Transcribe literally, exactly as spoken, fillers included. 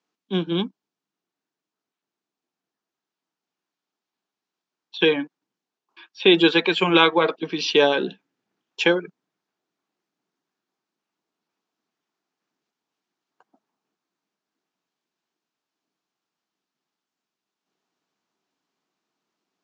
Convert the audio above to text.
Ujú. Sí, sí, yo sé que es un lago artificial. Chévere.